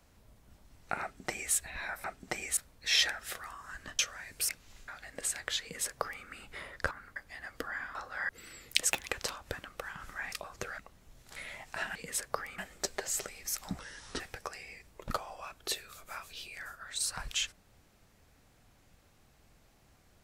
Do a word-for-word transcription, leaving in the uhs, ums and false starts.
Um, these have um, these chevron stripes, and this actually is a creamy color and a brown color. It's kind of like a top and a brown, right? All through. Uh, it is a cream, and the sleeves only typically go up to about here or such.